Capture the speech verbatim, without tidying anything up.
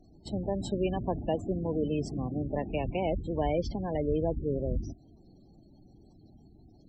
són tan sovint afectats d'immobilisme, mentre que aquests obeeixen a la llei del progrés.